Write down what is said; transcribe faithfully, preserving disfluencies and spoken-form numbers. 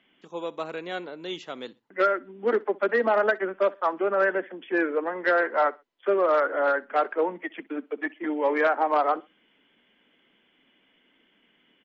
خو به بهرنیان نه شامل ګوري په دې مرحله کې تاسو سمدون ویل شم چې زمونږ څو کارکونکو چې په دې کې او یا هم